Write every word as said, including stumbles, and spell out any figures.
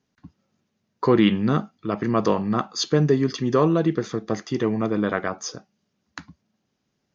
Corinne, la prima donna, spende gli ultimi dollari per far partire una delle ragazze.